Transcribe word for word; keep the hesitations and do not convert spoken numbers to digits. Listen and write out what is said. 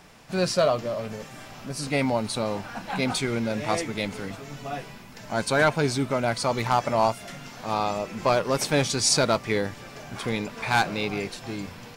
After this set, I'll go. I'll do it. This is game one, so game two, and then possibly game three. All right, so I gotta play Zuko next. I'll be hopping off, uh, but let's finish this setup here between Pat and A D H D.